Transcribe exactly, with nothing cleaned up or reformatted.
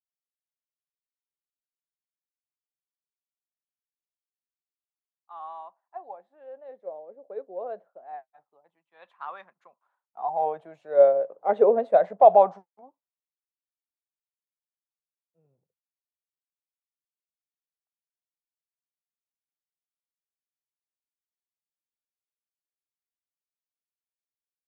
啊，哎，我是那种我是回国很爱喝，就觉得茶味很重，然后就是而且我很喜欢吃爆爆珠。嗯，